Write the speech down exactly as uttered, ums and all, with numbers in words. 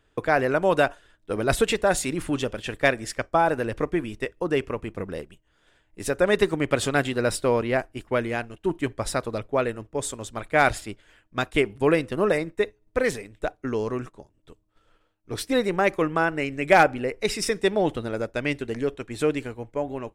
locali alla moda, dove la società si rifugia per cercare di scappare dalle proprie vite o dai propri problemi. Esattamente come i personaggi della storia, i quali hanno tutti un passato dal quale non possono smarcarsi, ma che, volente o nolente, presenta loro il conto. Lo stile di Michael Mann è innegabile e si sente molto nell'adattamento degli otto episodi che compongono